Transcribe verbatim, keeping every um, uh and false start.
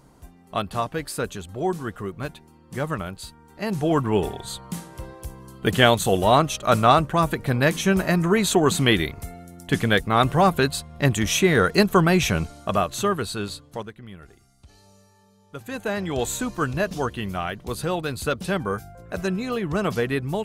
on topics such as board recruitment, governance, and board rules. The Council launched a Nonprofit Connection and Resource Meeting to connect nonprofits and to share information about services for the community. The fifth annual Super Networking Night was held in September at the newly renovated multi